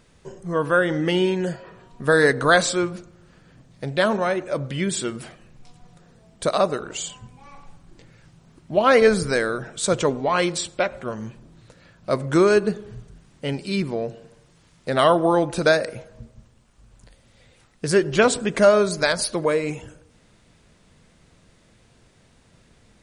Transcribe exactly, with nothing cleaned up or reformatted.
who are very mean, very aggressive, and downright abusive to others. Why is there such a wide spectrum of good and evil in our world today? Is it just because that's the way